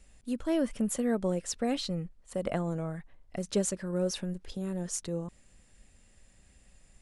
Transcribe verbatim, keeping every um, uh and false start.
"You play with considerable expression," said Eleanor, as Jessica rose from the piano stool.